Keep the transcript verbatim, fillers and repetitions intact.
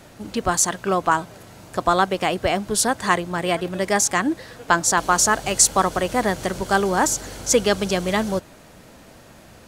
di pasar global. Kepala B K I P M Pusat Hari Mariadi menegaskan, pangsa pasar ekspor perikanan terbuka luas sehingga penjaminan mutu